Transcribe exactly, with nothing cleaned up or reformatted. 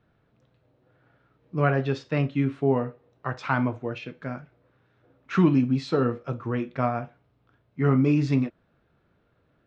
Lord, I just thank you for our time of worship, God. Truly, we serve a great God. You're amazing.